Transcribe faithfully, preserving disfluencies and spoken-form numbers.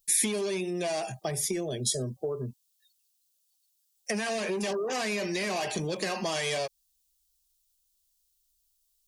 feeling, uh, my feelings are important. And now, now where I am now, I can look out my, uh,